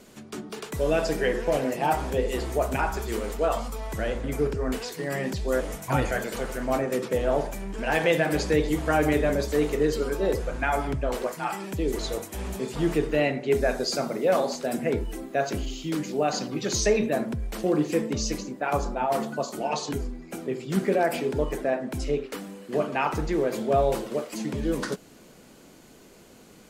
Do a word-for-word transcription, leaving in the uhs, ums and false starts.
Well, that's a great point. I mean, half of it is what not to do as well, right? You go through an experience where a contractor took your money, they bailed. I mean, I made that mistake. You probably made that mistake. It is what it is. But now you know what not to do. So if you could then give that to somebody else, then, hey, that's a huge lesson. You just saved them forty, fifty, sixty thousand dollars plus lawsuits. If you could actually look at that and take what not to do as well as what to do.